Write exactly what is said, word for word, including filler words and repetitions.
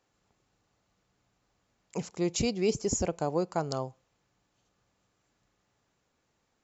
включи двести сороковой канал